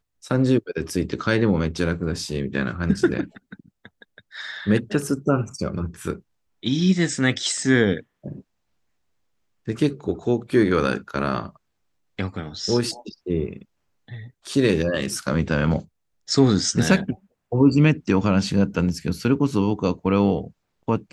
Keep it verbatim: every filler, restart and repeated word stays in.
さんじゅうびょうで着いて帰りもめっちゃ楽だし、みたいな感じで。めっちゃ釣ったんですよ、夏。いいですね、キス。で、結構高級魚だから、いやわかります。美味しいし、え綺麗じゃないですか、見た目も。そうですで、さっき、ね。昆布締めっていうお話があったんですけど、それこそ僕はこれを、こうやっ